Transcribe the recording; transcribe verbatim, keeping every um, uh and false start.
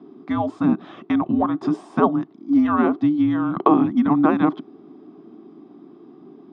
skill set in order to sell it year after year, uh, you know, night after